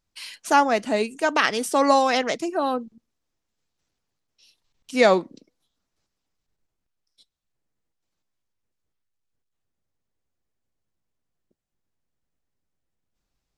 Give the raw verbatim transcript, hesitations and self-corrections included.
Xong rồi thấy các bạn ấy solo em lại thích hơn. Kiểu